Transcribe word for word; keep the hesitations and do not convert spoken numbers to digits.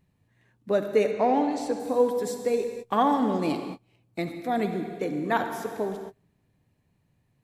But they're only supposed to stay on Lent in front of you. They're not supposed to